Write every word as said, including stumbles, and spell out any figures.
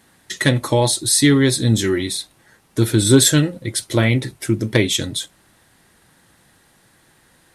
which can cause serious injuries, the physician explained to the patient.